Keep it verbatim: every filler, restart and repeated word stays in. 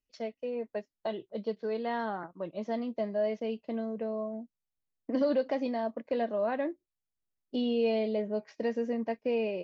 Ya que pues al- yo tuve la, bueno, esa Nintendo D S I que no duró, no duró casi nada porque la robaron. Y el Xbox trescientos sesenta